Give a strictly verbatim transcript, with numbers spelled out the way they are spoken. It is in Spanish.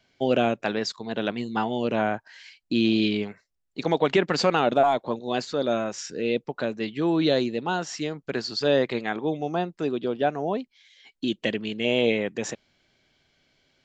hora, tal vez comer a la misma hora y, y como cualquier persona, ¿verdad? Con, con esto de las eh, épocas de lluvia y demás, siempre sucede que en algún momento digo yo ya no voy y terminé